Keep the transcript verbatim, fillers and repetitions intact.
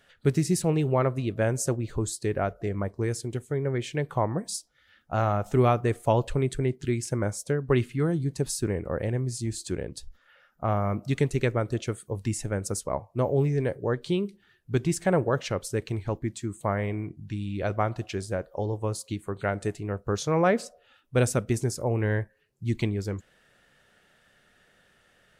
But this is only one of the events that we hosted at the Mike Loya Center for Innovation and Commerce uh, throughout the fall twenty twenty-three semester. But if you're a U T E P student or N M S U student, um, you can take advantage of, of these events as well. Not only the networking, but these kind of workshops that can help you to find the advantages that all of us give for granted in our personal lives. But as a business owner, you can use them.